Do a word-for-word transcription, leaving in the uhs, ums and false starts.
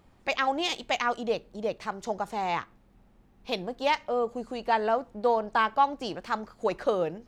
ไปเอาเนี่ยไปเอาอีเด็กอีเด็กทำชงกาแฟอะเห็นเมื่อกี้เออคุยคุยกันแล้วโดนตากล้องจีบแล้วทำขวยเขิน